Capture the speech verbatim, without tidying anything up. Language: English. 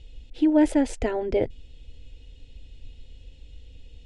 He was astounded.